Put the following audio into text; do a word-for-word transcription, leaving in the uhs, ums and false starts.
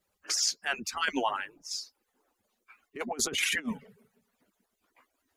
and timelines. It was a shoe.